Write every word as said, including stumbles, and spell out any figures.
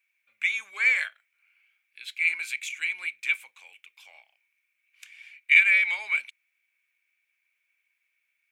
beware. This game is extremely difficult to call. In a moment.